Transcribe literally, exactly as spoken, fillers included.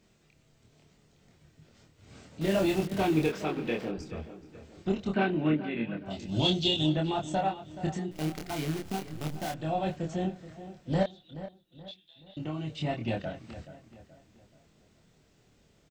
ሌላው የብርቱካን ሚደቅሳ ጉዳይ ተነስቷል ብርቱካን ወንጀል የለባት ወንጀል እንደማትሰራ ፍትህን ጠንቅቃ የምታውቅ በፍትህ አደባባይ ፍትህን ለ እንደሆነች ያድጋጋል